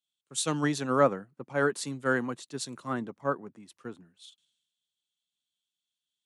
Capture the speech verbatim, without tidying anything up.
For some reason or other, the pirates seemed very much disinclined to part with these prisoners.